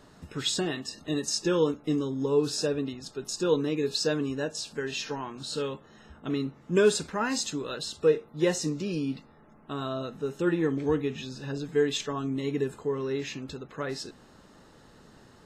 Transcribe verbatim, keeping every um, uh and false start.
percent, and it's still in the low seventies, but still negative seventy, that's very strong. So, I mean, no surprise to us, but yes, indeed, uh, the thirty-year mortgage is, has a very strong negative correlation to the price.